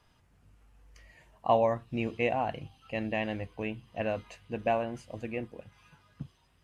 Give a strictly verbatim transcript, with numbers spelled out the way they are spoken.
Our new A I can dynamically adapt the balance of the gameplay.